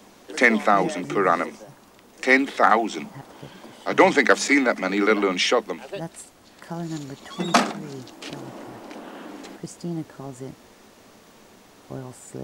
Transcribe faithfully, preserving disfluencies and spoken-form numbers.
ten thousand per annum. ten thousand. I don't think I've seen that many, let alone shot them. That's color number twenty-three. Christina calls it oil slick.